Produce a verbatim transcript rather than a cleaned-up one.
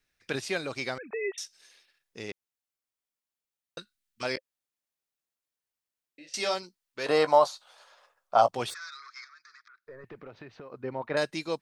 expresión, lógicamente, es eh, valga la edición, veremos a apoyar lógicamente en este proceso democrático.